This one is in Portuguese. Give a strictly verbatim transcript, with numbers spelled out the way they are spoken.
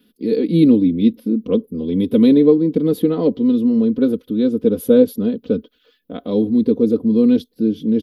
E, no limite, pronto, no limite também a nível internacional, ou pelo menos uma, uma empresa portuguesa ter acesso, não é? Portanto, há, houve muita coisa que mudou nestes, nestes